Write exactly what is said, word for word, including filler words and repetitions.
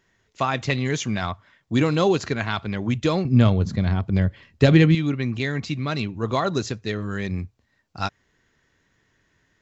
five, ten years from now. We don't know what's going to happen there. We don't know what's going to happen there. W W E would have been guaranteed money regardless if they were in uh,